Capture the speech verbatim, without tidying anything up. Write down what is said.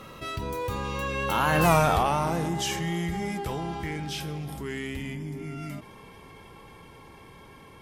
爱来爱去都变成回忆。